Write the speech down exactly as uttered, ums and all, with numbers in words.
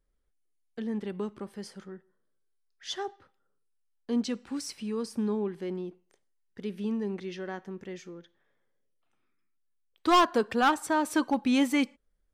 îl întrebă profesorul. Șap, începu sfios noul venit, privind îngrijorat împrejur. Toată clasa să copieze